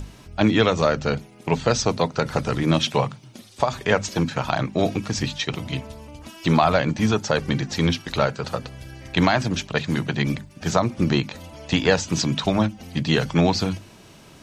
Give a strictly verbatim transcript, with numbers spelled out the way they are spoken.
An ihrer Seite Professor Doktor Katharina Stork, Fachärztin für H N O und Gesichtschirurgie, die Maler in dieser Zeit medizinisch begleitet hat. Gemeinsam sprechen wir über den gesamten Weg, die ersten Symptome, die Diagnose